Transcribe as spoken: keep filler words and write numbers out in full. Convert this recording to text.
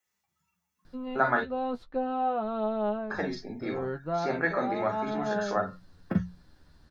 La mayor distintivo, siempre con dimorfismo sexual.